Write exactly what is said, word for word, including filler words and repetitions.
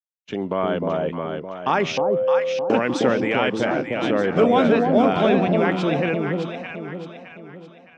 by my my I sh I sh or I'm sorry, the iPad. Sorry, the one that won't play when you actually hit it.